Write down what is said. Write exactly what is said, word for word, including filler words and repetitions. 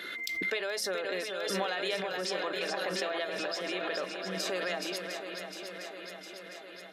Pero eso, pero eso, eh, eso molaría que fuese porque la gente vaya a ver la serie, pero soy realista.